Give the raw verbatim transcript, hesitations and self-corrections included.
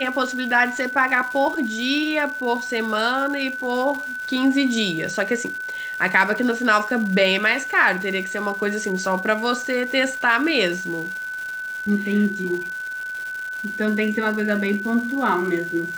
tem a possibilidade de você pagar por dia, por semana e por quinze dias. Só que assim, acaba que no final fica bem mais caro. Teria que ser uma coisa assim, só pra você testar mesmo. Entendi. Então tem que ser uma coisa bem pontual mesmo.